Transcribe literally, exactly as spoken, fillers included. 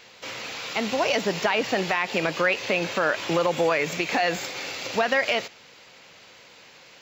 And boy, is a Dyson vacuum a great thing for little boys, because whether it's